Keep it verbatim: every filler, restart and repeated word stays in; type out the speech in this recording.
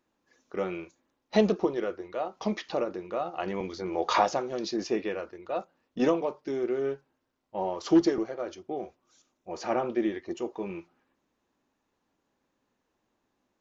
그런 핸드폰이라든가 컴퓨터라든가 아니면 무슨 뭐 가상현실 세계라든가 이런 것들을 어, 소재로 해가지고 어, 사람들이 이렇게 조금